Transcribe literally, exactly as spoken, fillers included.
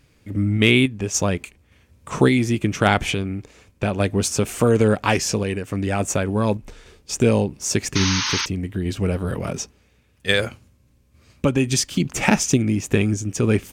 made this like crazy contraption that like was to further isolate it from the outside world. Still sixteen, fifteen degrees, whatever it was. Yeah. But they just keep testing these things until they